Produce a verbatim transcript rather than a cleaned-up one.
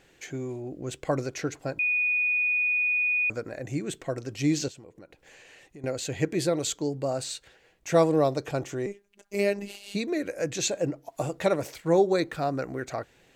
who was part of the church plant, and he was part of the Jesus movement. You know, so hippies on a school bus, traveling around the country, and he made a, just an, a kind of a throwaway comment. We were talking,